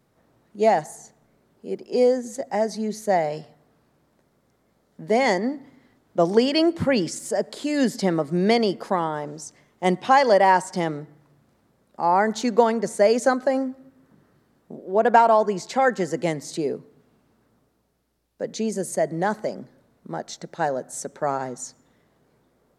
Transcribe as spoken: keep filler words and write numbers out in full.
Yes, it is as you say. Then the leading priests accused him of many crimes, and Pilate asked him, "Aren't you going to say something? What about all these charges against you?" But Jesus said nothing, much to Pilate's surprise.